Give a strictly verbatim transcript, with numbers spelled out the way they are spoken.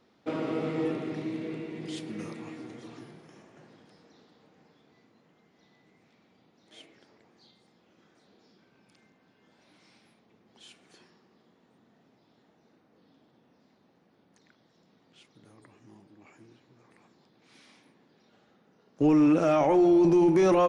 بسم الله الرحمن الرحيم. بسم الله الرحمن الرحيم. قل أعوذ برب